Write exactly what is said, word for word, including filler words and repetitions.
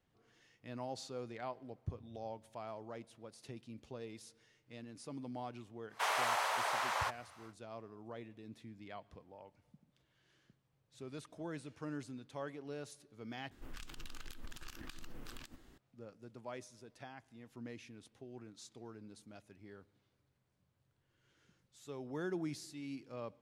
And also the output log file writes what's taking place, and in some of the modules where it extracts specific passwords out, it'll write it into the output log. So this queries the printers in the target list. If a match, the, the device is attacked, the information is pulled and it's stored in this method here. So where do we see uh,